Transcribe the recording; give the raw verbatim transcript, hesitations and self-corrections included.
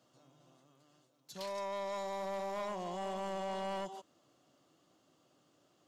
تا